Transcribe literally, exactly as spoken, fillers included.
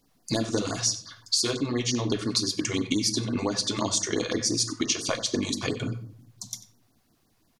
Nevertheless, certain regional differences between Eastern and Western Austria exist which affect the newspaper.